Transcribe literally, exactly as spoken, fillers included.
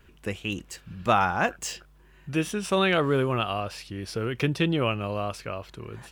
the heat, but... This is something I really want to ask you, so continue on, I'll ask afterwards.